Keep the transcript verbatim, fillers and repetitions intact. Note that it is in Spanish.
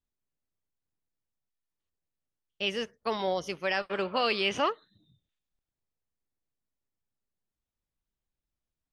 Eso es como si fuera brujo y eso.